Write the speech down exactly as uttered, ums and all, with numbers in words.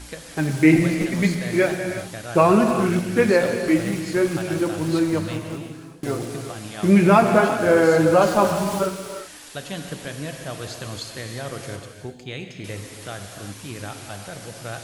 hani belli bir dağınık gözükse de belli kişilerin üstünde bunların yapılması diyor. Çünkü zaten e, zaten bunlar La gente per niente a Western Australia, Roger Cook, e ai dalla frontiera a Darbohra